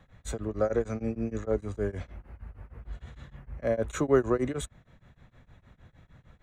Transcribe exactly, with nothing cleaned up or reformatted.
celulares ni radios de eh, two-way radios